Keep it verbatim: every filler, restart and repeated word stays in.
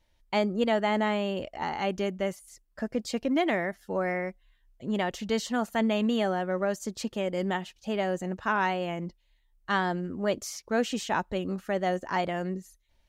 And, you know, then I, I did this cook a chicken dinner for, you know, traditional Sunday meal of a roasted chicken and mashed potatoes and a pie, and um, went grocery shopping for those items.